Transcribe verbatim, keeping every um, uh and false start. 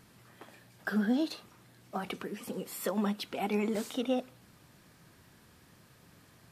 Good. Oh, the bruising is so much better. Look at it.